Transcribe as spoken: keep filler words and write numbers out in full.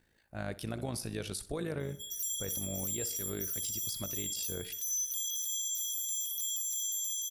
Киногон содержит спойлеры, поэтому если вы хотите посмотреть